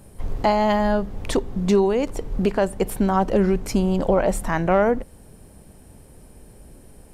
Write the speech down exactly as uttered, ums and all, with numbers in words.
uh, to do it because it's not a routine or a standard.